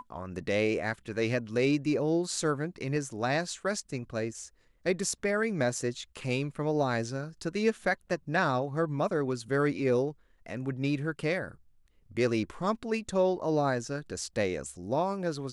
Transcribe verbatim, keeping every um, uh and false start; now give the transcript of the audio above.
On the day after they had laid the old servant in his last resting place, a despairing message came from Eliza to the effect that now her mother was very ill and would need her care. Billy promptly told Eliza to stay as long as was